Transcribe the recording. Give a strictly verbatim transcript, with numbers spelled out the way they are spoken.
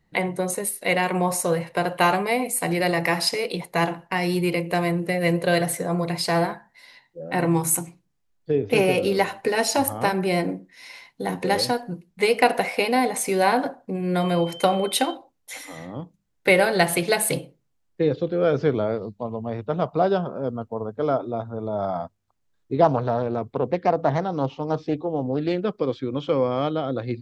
Entonces era hermoso despertarme, salir a la calle y estar ahí directamente dentro de la ciudad amurallada. Ya. Hermoso. Sí, sí, sí, Eh, y las lo... playas Ajá, también. La ok, playa de Cartagena, de la ciudad, no me gustó mucho, ajá. pero en las islas sí. Sí, eso te iba a decir, la- cuando me dijiste las playas, eh, me acordé que la- las de la, digamos, las de la propia Cartagena no son así como muy lindas, pero si uno se va a, la- a las islas